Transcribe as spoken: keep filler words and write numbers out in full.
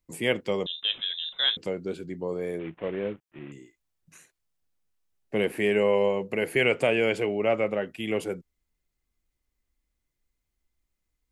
concierto, de, de ese tipo de, de historias y prefiero, prefiero estar yo de segurata tranquilo.